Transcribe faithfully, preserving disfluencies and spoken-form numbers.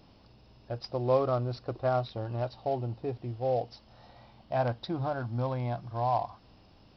That's the load on this capacitor, and that's holding fifty volts at a two hundred milliamp draw.